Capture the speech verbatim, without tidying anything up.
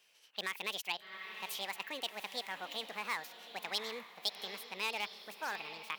remarked the magistrate, that she was acquainted with the people who came to her house, with the women, the victims, the murderer, with all of them, in fact.